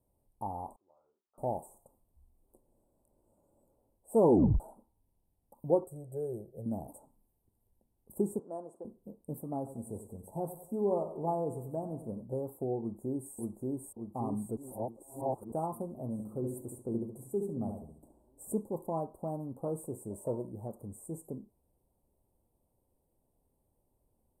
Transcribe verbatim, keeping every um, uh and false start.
are low cost. So, what do you do in that? Efficient management information systems have fewer layers of management, therefore reduce reduce, reduce um, the top staffing and increase the speed of decision making. Simplified planning processes so that you have consistent